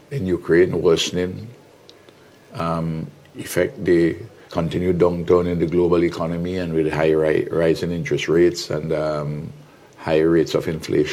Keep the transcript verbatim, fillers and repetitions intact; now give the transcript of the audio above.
in Ukraine worsening. Um, effect the continued downturn in the global economy and with high ri- rising interest rates and um, high rates of inflation.